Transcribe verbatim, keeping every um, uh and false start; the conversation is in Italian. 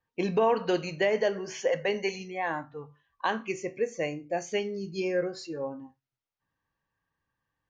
Il bordo di Daedalus è ben delineato, anche se presenta segni di erosione.